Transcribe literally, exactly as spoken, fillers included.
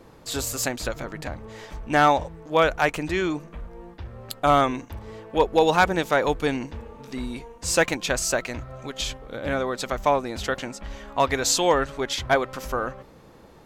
It's just the same stuff every time. Now, what I can do, um, what what will happen if I open the second chest second, which, in other words, if I follow the instructions, I'll get a sword, which I would prefer.